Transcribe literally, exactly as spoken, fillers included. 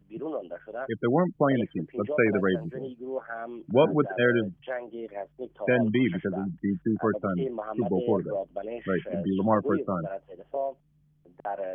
بیرون رانده شدن. If they weren't playing against, let's say the Ravens, what would the narrative then be? Because it would be two first time Super Bowl quarterbacks. Right, it'd be Lamar first time.